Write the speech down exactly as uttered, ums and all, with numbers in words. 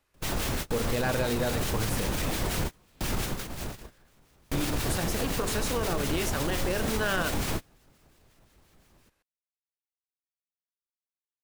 Porque la realidad escoge ser. Y, o sea, ese es el proceso de la belleza, una eterna